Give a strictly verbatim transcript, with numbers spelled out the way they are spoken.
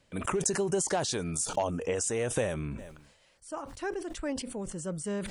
and Critical Discussions on S A F M. So October the twenty-fourth is observed